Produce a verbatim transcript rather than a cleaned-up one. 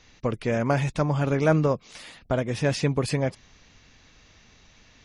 porque además estamos arreglando para que sea cien por ciento